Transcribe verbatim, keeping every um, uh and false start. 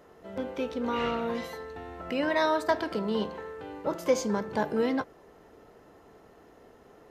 塗っていきます。ビューラーをした時に落ちてしまった上の